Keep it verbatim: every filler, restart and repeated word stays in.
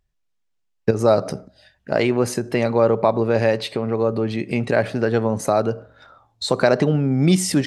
Exato. Aí você tem agora o Pablo Verratti, que é um jogador de, entre aspas, idade avançada. Só o cara tem um míssil